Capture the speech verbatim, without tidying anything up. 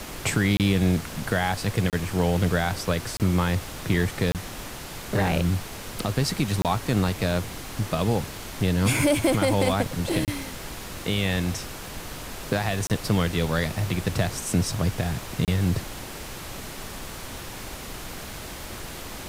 tree and grass. I could never just roll in the grass like some of my peers could. Right. Um, I was basically just locked in like a bubble, you know, my whole life. I'm just kidding. And I had a similar deal where I had to get the tests and stuff like that. And